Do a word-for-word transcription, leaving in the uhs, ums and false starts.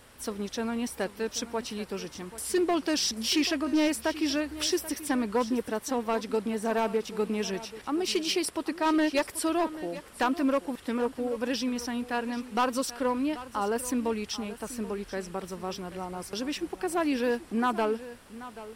Pracownicze, no niestety, przypłacili to życiem. Symbol też dzisiejszego dnia jest taki, że wszyscy chcemy godnie pracować, godnie zarabiać i godnie żyć. A my się dzisiaj spotykamy jak co roku. W tamtym roku, w tym roku w reżimie sanitarnym bardzo skromnie, ale symbolicznie i ta symbolika jest bardzo ważna dla nas, żebyśmy pokazali, że nadal